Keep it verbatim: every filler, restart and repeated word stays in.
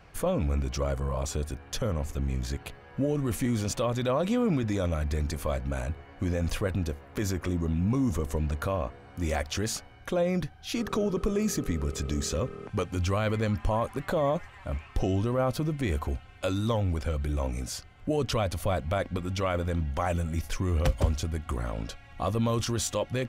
phone when the driver asked her to turn off the music. Ward refused and started arguing with the unidentified man, who then threatened to physically remove her from the car. The actress claimed she'd call the police if he were to do so, but the driver then parked the car and pulled her out of the vehicle, along with her belongings. Ward tried to fight back, but the driver then violently threw her onto the ground. Other motorists stopped their